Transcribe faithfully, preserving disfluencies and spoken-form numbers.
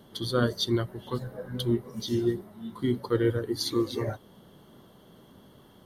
tuzakina kuko tugiye kwikorera isuzuma.